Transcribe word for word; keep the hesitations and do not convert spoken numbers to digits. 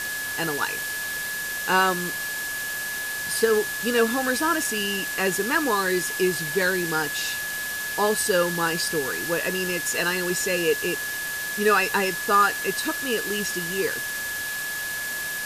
and a life. Um, so, you know, Homer's Odyssey as a memoirs is very much also my story. What I mean, it's, and I always say it, it, you know, I, I had thought, it took me at least a year